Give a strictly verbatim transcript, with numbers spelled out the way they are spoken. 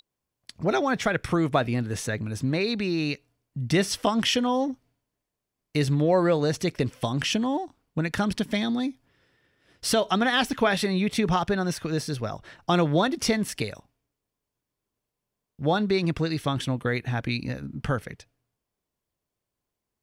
what I want to try to prove by the end of this segment is maybe dysfunctional is more realistic than functional when it comes to family. So I'm going to ask the question, and you two hop in on this, this as well. On a one to ten scale, one being completely functional, great, happy, uh, perfect.